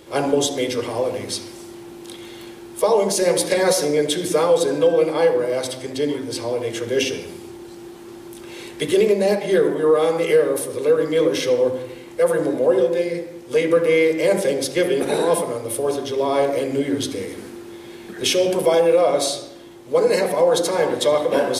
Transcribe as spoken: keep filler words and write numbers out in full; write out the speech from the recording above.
on most major holidays. Following Sam's passing in two thousand, Nolan and I were asked to continue this holiday tradition. Beginning in that year, we were on the air for the Larry Mueller Show every Memorial Day, Labor Day, and Thanksgiving, and often on the fourth of July and New Year's Day. The show provided us one and a half hours time to talk about